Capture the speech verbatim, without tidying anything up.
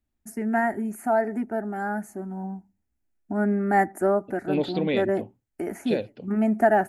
Sì, ma i soldi per me sono un mezzo per Uno raggiungere, strumento, eh, sì, certo. mi interessa